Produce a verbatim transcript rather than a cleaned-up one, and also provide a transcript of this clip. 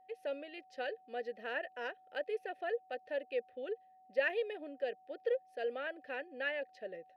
सम्मिलित छल मझधार आ अति सफल पत्थर के फूल, जाहि मे हुनकर पुत्र सलमान खान नायक छलथि।